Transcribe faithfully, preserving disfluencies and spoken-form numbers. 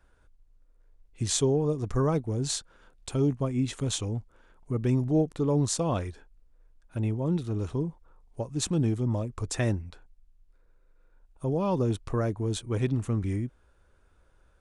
He saw that the piraguas, towed by each vessel, were being warped alongside, and he wondered a little what this manoeuvre might portend. A while those piraguas were hidden from view,